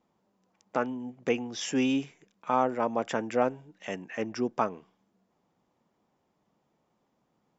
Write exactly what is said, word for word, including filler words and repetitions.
Tan Beng Swee R Ramachandran and Andrew Phang